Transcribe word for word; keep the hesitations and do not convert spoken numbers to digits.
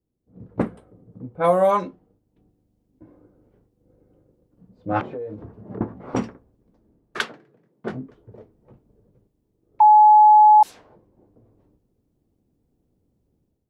And power on. Smashing. Oops.